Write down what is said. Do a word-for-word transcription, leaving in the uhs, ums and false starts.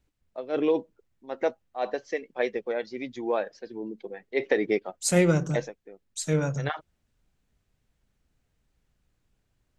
अगर लोग मतलब आदत से भाई देखो यार, ये भी जुआ है सच बोलूं तो, मैं एक तरीके का सही बात है। कह सकते हो, सही बात है है। ना।